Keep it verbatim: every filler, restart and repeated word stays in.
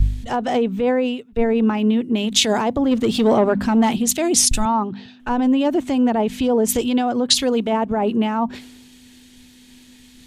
of a very, very minute nature. I believe that he will overcome that. He's very strong. Um, and the other thing that I feel is that, you know, it looks really bad right now.